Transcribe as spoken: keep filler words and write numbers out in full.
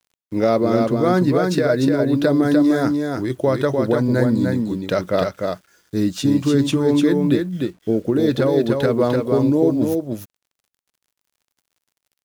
ng'abantu bangi bakyalina obutamanya wekwata ku bwannannyini ku ttaka, ekintu ekyongedde okuleetawo obutabanguko n'obuvu.